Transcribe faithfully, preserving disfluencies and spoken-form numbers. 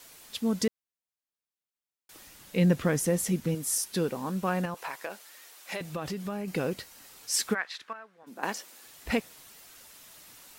much more difficult. In the process, he'd been stood on by an alpaca, head-butted by a goat, scratched by a wombat, pecked